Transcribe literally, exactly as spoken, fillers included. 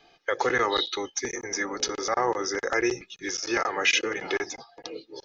yakorewe abatutsi inzibutso zahoze ari kiliziya amashuri ndetse